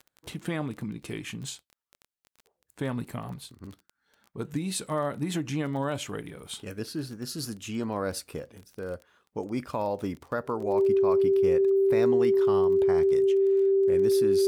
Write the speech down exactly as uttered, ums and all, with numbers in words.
family communications, family comms. Mm-hmm. But these are these are G M R S radios. Yeah, this is this is the G M R S kit. It's the what we call the Prepper Walkie-Talkie Kit Family Comm package. And this is